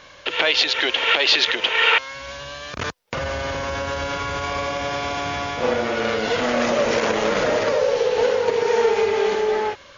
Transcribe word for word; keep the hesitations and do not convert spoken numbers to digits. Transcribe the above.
The pace is good, pace is good.